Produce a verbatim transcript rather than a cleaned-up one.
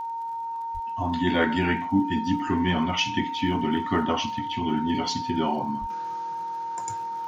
Anghela Guérékou est diplômée en architecture de l'école d'architecture de l'université de Rome.